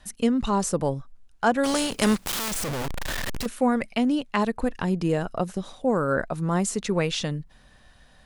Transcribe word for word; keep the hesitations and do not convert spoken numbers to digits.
It's impossible, utterly impossible, to form any adequate idea of the horror of my situation.